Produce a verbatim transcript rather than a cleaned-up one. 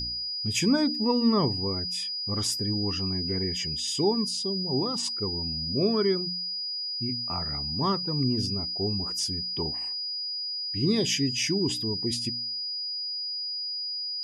начинает волновать, растревоженное горячим солнцем, ласковым морем и ароматом незнакомых цветов. Пьянящее чувство постепенно